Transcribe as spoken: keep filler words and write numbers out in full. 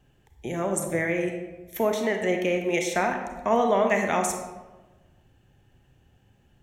You know, I was very fortunate that they gave me a shot. All along, I had also